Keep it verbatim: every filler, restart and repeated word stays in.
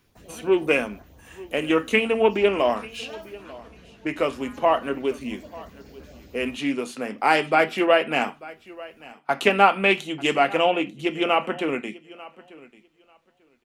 through them, and your kingdom will be enlarged because we partnered with you. In Jesus' name, I invite you right now. I cannot make you give. I can only give you an opportunity.